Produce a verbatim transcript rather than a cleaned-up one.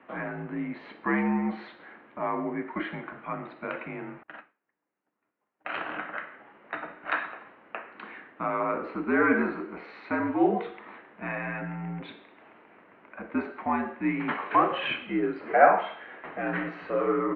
and the springs uh, will be pushing components back in. Uh, so there it is assembled, and at this point the clutch is out, and so